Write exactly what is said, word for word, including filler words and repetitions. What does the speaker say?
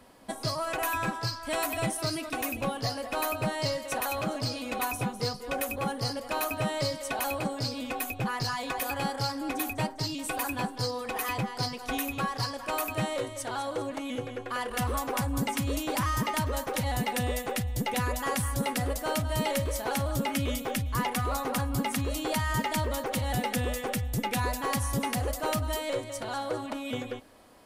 तोरा थे गए सुन की बोलल को गए छौरी वासुदेवपुर बोलल को गए छौरी आ राइटर रंजित किशन तोरा कनखी मारल को गए छौरी आ रहमान जी यादव के गए गाना सुनल को गए छौरी आ रहमान जी यादव के गए गाना सुनल को गए छौरी।